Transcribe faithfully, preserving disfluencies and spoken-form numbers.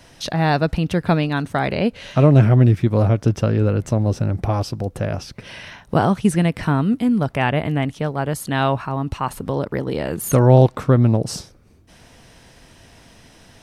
I have a painter coming on Friday. I don't know how many people have to tell you that it's almost an impossible task. Well, he's going to come and look at it, and then he'll let us know how impossible it really is. They're all criminals.